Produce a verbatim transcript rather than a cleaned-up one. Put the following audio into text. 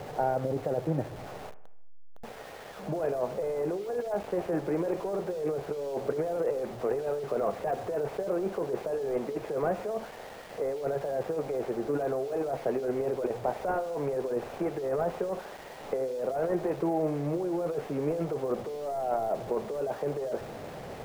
a América Latina. Bueno, eh, Lu Huelgas es el primer corte de nuestro primer, eh, primer disco, no, ya tercer disco que sale el veintiocho de mayo. Eh, bueno, esta canción que se titula No Vuelvas salió el miércoles pasado, miércoles siete de mayo. Eh, realmente tuvo un muy buen recibimiento por toda, por toda la gente de Argentina.